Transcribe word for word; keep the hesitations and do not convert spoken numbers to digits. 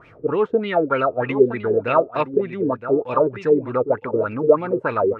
ರೋಶನಿ ಅವುಗಳ ಅಡಿಯಲ್ಲಿ ಬೆಳೆದ ಅಫ್ರೀದಿ ಮತ್ತು ಅರೌಕ್ಜೈ ಬುಡಕಟ್ಟುಗಳನ್ನು ಗಮನಿಸಲಾಯಿತು.